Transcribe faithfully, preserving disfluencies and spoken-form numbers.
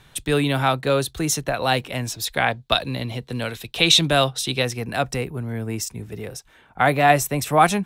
Spiel, you know how it goes. Please hit that like and subscribe button and hit the notification bell so you guys get an update when we release new videos. All right, guys, thanks for watching.